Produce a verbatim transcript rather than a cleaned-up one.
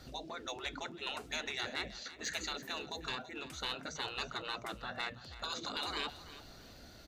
वो कोई duplicate note दे दिया है, इसके चलते उनको काफी नुकसान का सामना करना पड़ता है। तो दोस्तों अगर आप